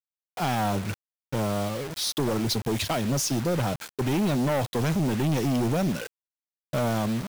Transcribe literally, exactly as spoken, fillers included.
är uh, står liksom på Ukrainas sida i det här. Och det är inga NATO-vänner, det är inga E U-vänner. Um,